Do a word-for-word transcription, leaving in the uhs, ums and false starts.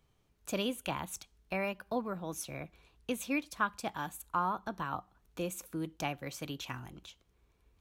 Today's guest, Eric Oberholzer, is here to talk to us all about this Food Diversity Challenge.